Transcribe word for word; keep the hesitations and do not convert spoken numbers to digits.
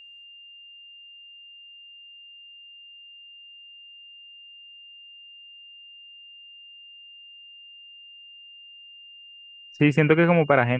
Sí, siento que como para gente